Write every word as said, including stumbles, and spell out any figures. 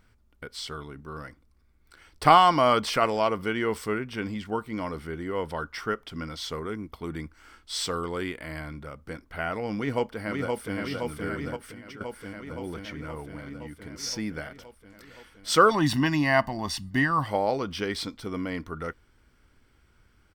at Surly Brewing. Tom uh, shot a lot of video footage, and he's working on a video of our trip to Minnesota, including Surly and uh, Bent Paddle, and we hope to have we that hope finished in the very near future. We'll let you know when you can see that. Surly's Minneapolis Beer Hall, adjacent to the main production.